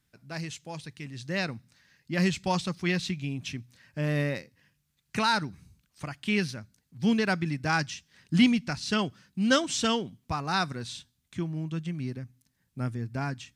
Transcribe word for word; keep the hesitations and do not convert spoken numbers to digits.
da resposta que eles deram, e a resposta foi a seguinte, é, claro, fraqueza, vulnerabilidade, limitação, não são palavras que o mundo admira. Na verdade,